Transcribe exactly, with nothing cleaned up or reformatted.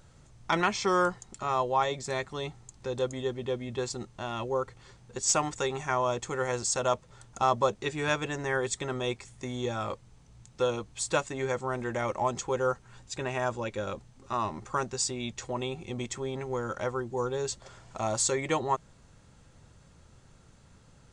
I'm not sure uh, why exactly the W W W doesn't uh, work. It's something how uh, Twitter has it set up, uh, but if you have it in there, it's going to make the uh, the stuff that you have rendered out on Twitter, it's going to have like a um, parenthesis twenty in between where every word is, uh, so you don't want